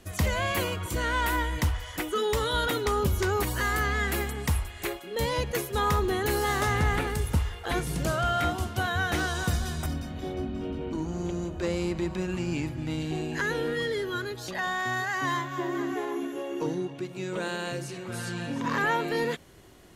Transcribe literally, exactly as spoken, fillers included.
Take time, don't wanna move too fast. Make this moment last, a slow burn. Ooh, baby, believe me, I really wanna try. Open your eyes and see. I've been